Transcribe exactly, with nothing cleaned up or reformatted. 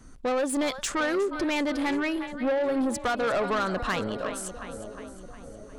Well, isn't it true? Demanded Henry, rolling his brother over on the pine needles.